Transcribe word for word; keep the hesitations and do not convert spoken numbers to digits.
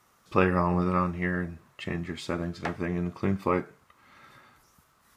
play around with it on here and change your settings and everything in CleanFlight.